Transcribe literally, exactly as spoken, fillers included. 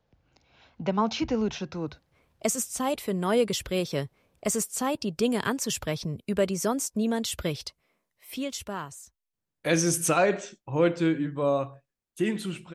Да молчи ты лучше тут. Es ist Zeit für neue Gespräche. Es ist Zeit, die Dinge anzusprechen, über die sonst niemand spricht. Viel Spaß. Es ist Zeit, heute über Themen zu sprechen.